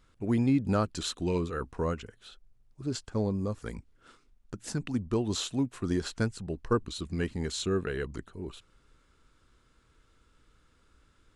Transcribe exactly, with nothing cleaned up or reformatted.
But we need not disclose our projects. Let us tell him nothing, but simply build a sloop for the ostensible purpose of making a survey of the coast.